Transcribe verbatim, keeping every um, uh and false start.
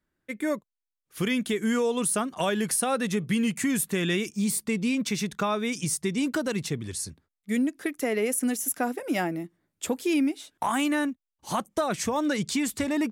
Yok. Frink'e üye olursan aylık sadece bin iki yüz T L'ye istediğin çeşit kahveyi istediğin kadar içebilirsin. Günlük kırk T L'ye sınırsız kahve mi yani? Çok iyiymiş. Aynen. Hatta şu anda iki yüz T L'lik